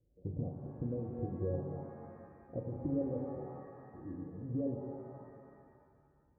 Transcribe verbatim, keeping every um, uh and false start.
Så snabbt som möjligt. Att spelet hjälp